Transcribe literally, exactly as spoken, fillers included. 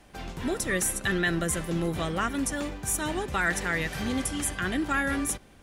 Motorists and members of the Morville, Laventille, Sarwell, Barataria communities and environs